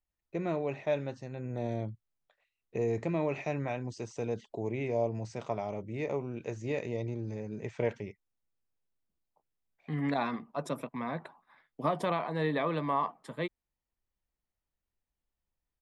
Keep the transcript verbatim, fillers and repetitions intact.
كما هو الحال مثلا آه، كما هو الحال مع المسلسلات الكورية، الموسيقى العربية، أو الأزياء يعني ال- الإفريقية. نعم، أتفق معك. وهل ترى أن للعولمة تغير